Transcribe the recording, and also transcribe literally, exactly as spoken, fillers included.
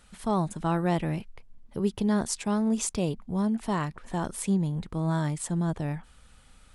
the fault of our rhetoric, that we cannot strongly state one fact without seeming to belie some other.